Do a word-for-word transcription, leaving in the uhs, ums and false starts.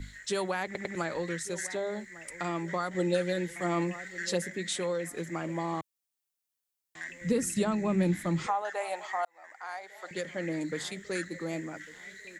Jill Wagner is my older sister. Um, Barbara Niven from Chesapeake Shores is my mom. This young woman from Holiday in Harlem, I forget her name, but she played the grandmother.